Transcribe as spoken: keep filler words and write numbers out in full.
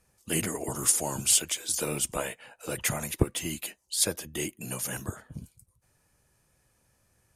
Later order forms, such as those by Electronics Boutique, set the date in November.